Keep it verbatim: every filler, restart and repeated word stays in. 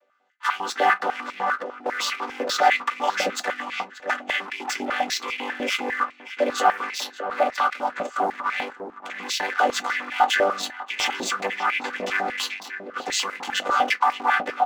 I was back over here, where some of the exciting promotions going on at M B T nine Stadium this year. As always, we're going to talk about the food parade. We're going to say ice cream nachos. Usually are getting ready to be carriers. But this year, just grab your body wrap it up.